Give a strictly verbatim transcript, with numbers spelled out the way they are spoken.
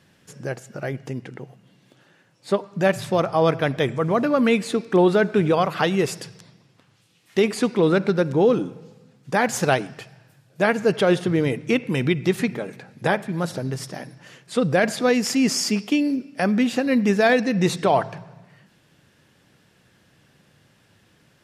That's the right thing to do. So that's for our context. But whatever makes you closer to your highest, takes you closer to the goal, that's right. That's the choice to be made. It may be difficult. That we must understand. So that's why you see, seeking, ambition and desire, they distort.